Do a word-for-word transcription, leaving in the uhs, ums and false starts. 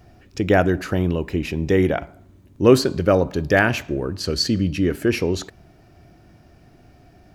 to gather train location data. LOCENT developed a dashboard so C V G officials